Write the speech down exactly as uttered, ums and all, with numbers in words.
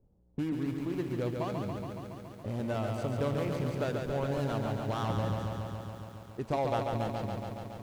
he retweeted the GoFundMe, and uh, some donations started pouring in. I'm like, wow, man, it's all about connection.